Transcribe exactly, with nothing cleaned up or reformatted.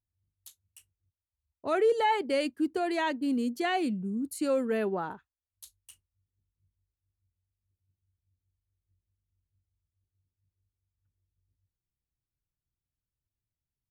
Orílẹ̀-èdè Equatorial Guinea jẹ́ ìlú tí ó rẹwà.